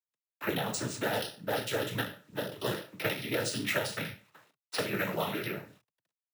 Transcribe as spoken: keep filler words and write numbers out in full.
renounces that, that judgment that, look, okay, you guys didn't trust me, so you're going to wander here.